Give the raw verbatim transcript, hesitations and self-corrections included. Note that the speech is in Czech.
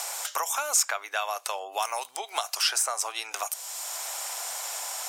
Procházka, vydává to One Notebook, má to šestnásť hodín dvadsať.